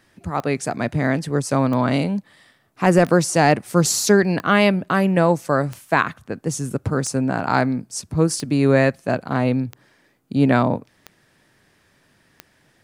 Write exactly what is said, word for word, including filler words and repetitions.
probably except my parents who are so annoying, has ever said for certain, I am, I know for a fact that this is the person that I'm supposed to be with, that I'm, you know,